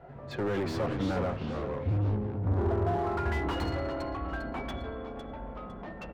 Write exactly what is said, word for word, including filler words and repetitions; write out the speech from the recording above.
to really soften that up.